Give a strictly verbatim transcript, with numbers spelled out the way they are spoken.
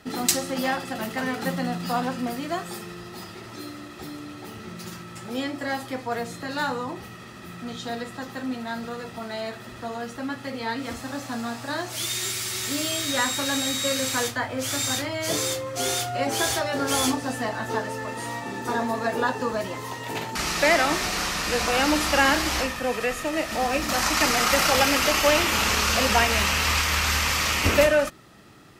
Entonces ella se va a encargar de tener todas las medidas. Mientras que por este lado, Michelle está terminando de poner todo este material, ya se resanó atrás y ya solamente le falta esta pared. Esta todavía no la vamos a hacer hasta después, para mover la tubería. Pero les voy a mostrar el progreso de hoy. Básicamente solamente fue el baño. Pero